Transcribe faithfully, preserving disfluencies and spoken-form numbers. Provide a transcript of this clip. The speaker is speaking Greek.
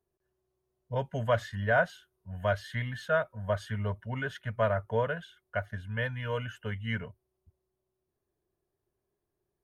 όπου Βασιλιάς, Βασίλισσα, Βασιλοπούλες και παρακόρες, καθισμένοι όλοι στο γύρο